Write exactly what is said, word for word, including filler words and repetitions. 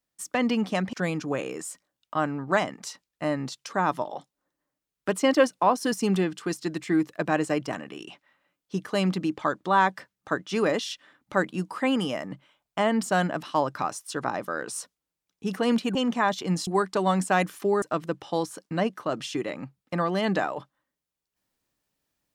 spending campaign strange ways on rent and travel. But Santos also seemed to have twisted the truth about his identity. He claimed to be part Black, part Jewish, part Ukrainian, and son of Holocaust survivors. He claimed he'd paid cash and worked alongside four of the Pulse nightclub shooting in Orlando.